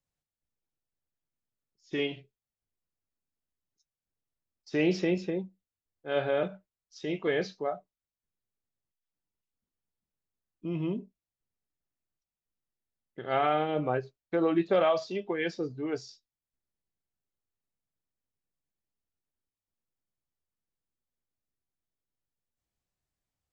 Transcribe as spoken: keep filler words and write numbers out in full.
Sim, sim, sim, sim. Aham. Sim, conheço, claro. Uhum. Ah, mas pelo litoral, sim, conheço as duas.